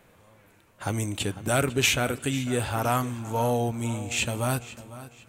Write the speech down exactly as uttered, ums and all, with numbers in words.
همین که درب شرقی حرم وا می شود